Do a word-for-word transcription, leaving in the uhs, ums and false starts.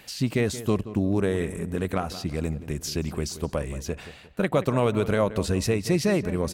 Psiche e storture delle classiche lentezze di questo paese. tre quattro nove due tre otto sei sei sei sei per i vostri